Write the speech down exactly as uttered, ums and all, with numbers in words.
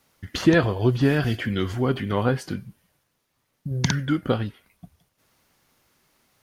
Pierre Rebière est une voie du Nord-Est du de Paris.